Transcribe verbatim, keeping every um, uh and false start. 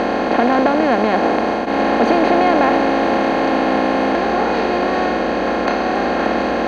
常常当那碗面，我请你吃面吧。